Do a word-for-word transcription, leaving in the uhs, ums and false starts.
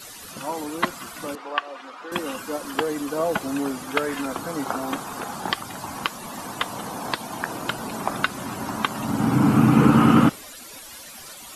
All of this is stabilized material. It's gotten graded off when we're grading our finish on it.